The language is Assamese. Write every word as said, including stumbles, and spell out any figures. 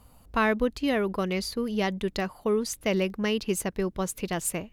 পাৰ্বতী আৰু গণেশো ইয়াত দুটা সৰু ষ্টেলেগমাইট হিচাপে উপস্থিত আছে।